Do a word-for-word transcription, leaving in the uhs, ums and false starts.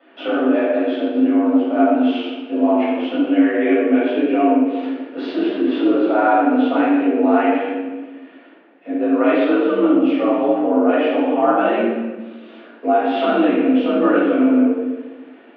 sermon ethics at the New Orleans Baptist Theological Seminary, gave a message on assisted suicide and the sanctity of life, and then racism and the struggle for racial harmony. Last Sunday, consumerism.